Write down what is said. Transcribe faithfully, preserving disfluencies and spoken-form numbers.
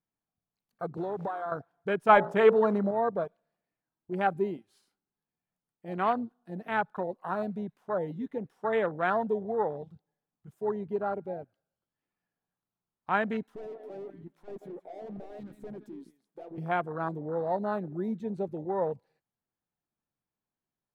a globe by our bedside table anymore, but we have these. And on an app called I M B Pray, you can pray around the world before you get out of bed. I M B Pray, you pray through all nine affinities that we have around the world, all nine regions of the world.